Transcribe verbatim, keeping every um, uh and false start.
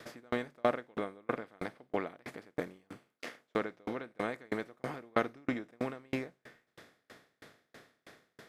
sí también estaba recordando los refranes populares que se tenían, sobre todo por el tema de que a mí me toca madrugar duro. Yo tengo una amiga